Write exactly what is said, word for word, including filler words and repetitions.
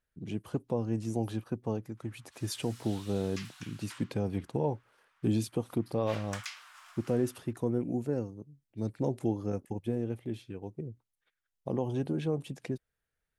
J'ai préparé, disons que j'ai préparé quelques petites questions pour euh, discuter avec toi. Et j'espère que tu as, que tu l'esprit quand même ouvert maintenant pour, euh, pour bien y réfléchir, ok? Alors, j'ai déjà une petite question.